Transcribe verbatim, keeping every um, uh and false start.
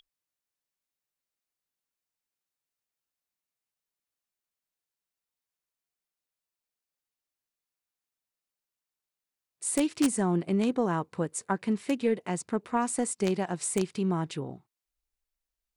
Safety Zone Enable outputs are configured as per process data of safety module.